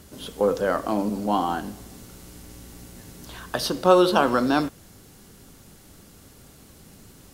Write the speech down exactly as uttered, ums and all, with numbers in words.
or their own wine. I suppose I remember